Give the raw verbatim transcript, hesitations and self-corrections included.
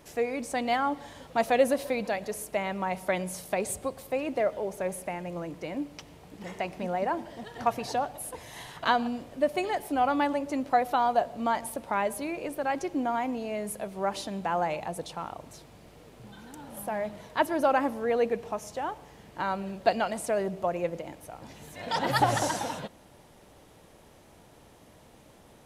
Food, so now my photos of food don't just spam my friend's Facebook feed, they're also spamming LinkedIn. You can thank me later, coffee shots. Um, the thing that's not on my LinkedIn profile that might surprise you is that I did nine years of Russian ballet as a child. So as a result, I have really good posture, um, but not necessarily the body of a dancer.